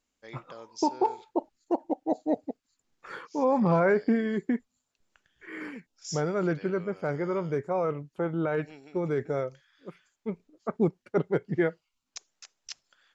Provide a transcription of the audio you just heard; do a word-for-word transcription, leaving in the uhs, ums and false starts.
Right answer. ओ भाई, मैंने ना सही लिटरली अपने फैन की तरफ देखा और फिर लाइट को देखा। उत्तर मिल गया।